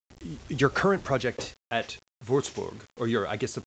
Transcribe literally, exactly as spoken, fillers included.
your current project at Würzburg, or your, I guess, the